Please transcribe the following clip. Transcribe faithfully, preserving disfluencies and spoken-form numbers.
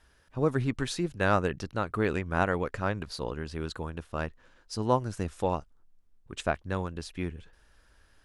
However, he perceived now that it did not greatly matter what kind of soldiers he was going to fight, so long as they fought, which fact no one disputed.